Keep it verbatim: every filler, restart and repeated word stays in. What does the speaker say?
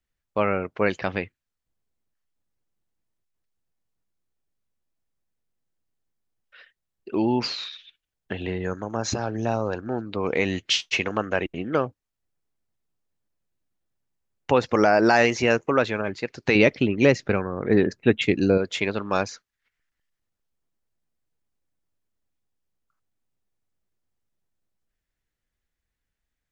por, por el café. Uf, el idioma más hablado del mundo, el ch- chino mandarín, ¿no? Pues por la, la densidad poblacional, ¿cierto? Te diría que el inglés, pero no, es que los, chi- los chinos son más.